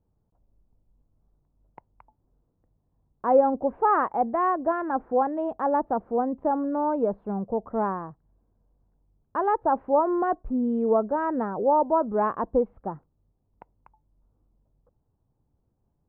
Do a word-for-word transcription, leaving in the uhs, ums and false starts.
Ayɔnkofa a ɛda Ghanafoɔ ne Alatafoɔ ntam no yɛ soronko koraa. Alatafoɔ mma pii wɔ Ghana wɔrebɔ bra apɛ sika.